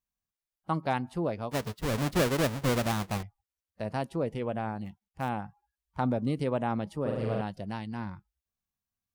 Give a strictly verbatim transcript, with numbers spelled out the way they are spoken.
ต้องการช่วยเขาก็จะช่วยไม่ช่วยก็เรื่องของเทวดาไปแต่ถ้าช่วยเทวดาเนี่ยถ้าทำแบบนี้เทวดามาช่วยเทวดาจะได้หน้า